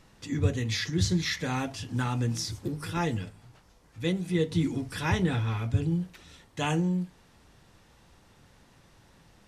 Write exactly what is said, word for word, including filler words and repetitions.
über den Schlüsselstaat namens Ukraine. Wenn wir die Ukraine haben, dann